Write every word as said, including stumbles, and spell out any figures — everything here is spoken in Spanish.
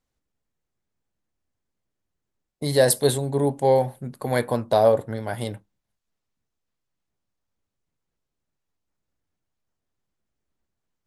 Y ya después un grupo como de contador, me imagino.